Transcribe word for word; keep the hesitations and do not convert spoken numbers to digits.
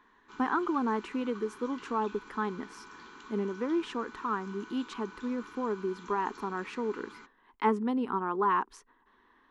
My uncle and I treated this little tribe with kindness, and in a very short time we each had three or four of these brats on our shoulders, as many on our laps,